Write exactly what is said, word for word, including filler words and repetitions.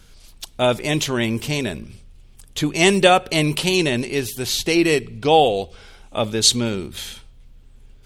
of entering Canaan. To end up in Canaan is the stated goal of this move.